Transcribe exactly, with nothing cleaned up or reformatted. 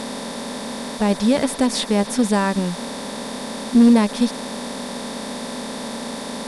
Bei dir ist das schwer zu sagen. Nina kichert.